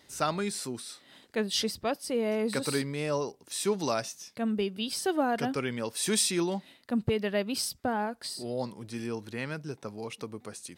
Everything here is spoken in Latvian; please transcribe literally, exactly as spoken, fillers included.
Сам Иисус, kad šis pats Jēzus, который имел всю власть, kam bija visa vara, который имел всю силу, kam piederēja viss spēks, он уделил время для того, чтобы поститься.